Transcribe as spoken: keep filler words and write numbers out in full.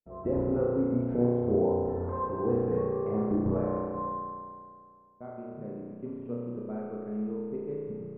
definitely be transformed, listen, and be blessed. That being said, if you came to church with the Bible, can you all take it?